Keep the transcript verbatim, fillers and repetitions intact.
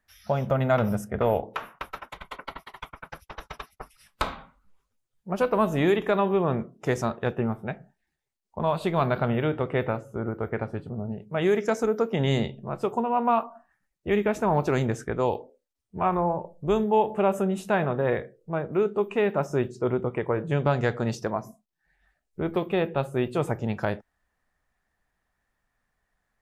ポイントになるんですけど、まあ、ちょっとまず有理化の部分計算やってみますね。このシグマの中身ルート k 足すルート k 足すいちぶんのに。まあ、有理化するときに、まあ、ちょっとこのまま有理化してももちろんいいんですけど、まあ、あの、分母プラスにしたいので、まあ、ルート k 足すいちとルート k、これ順番逆にしてます。ルート k 足すいちを先に書いて。